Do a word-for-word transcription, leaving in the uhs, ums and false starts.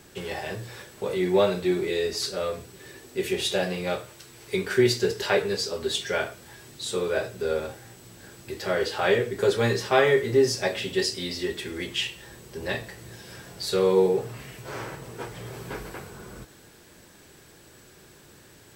in your hand. What you want to do is, um, if you're standing up, increase the tightness of the strap so that the guitar is higher, because when it's higher it is actually just easier to reach the neck. So